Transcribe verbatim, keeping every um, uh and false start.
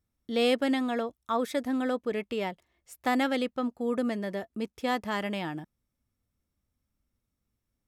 ലേപനങ്ങളോ ഔഷധങ്ങളോ പുരട്ടിയാൽ സ്തനവലിപ്പം കൂടുമെന്നത് മിഥ്യാധാരണയാണ്